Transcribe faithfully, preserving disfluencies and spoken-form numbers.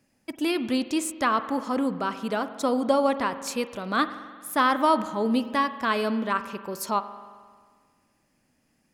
यसले ब्रिटिस टापुहरू बाहिर चौधवटा क्षेत्रमा सार्वभौमिकता कायम राखेको छ।